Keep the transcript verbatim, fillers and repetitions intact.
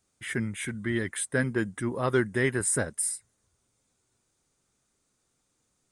This should be extended to other datasets.